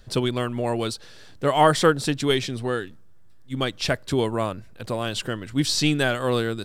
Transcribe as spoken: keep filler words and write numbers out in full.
until we learned more was there are certain situations where you might check to a run at the line of scrimmage. We've seen that earlier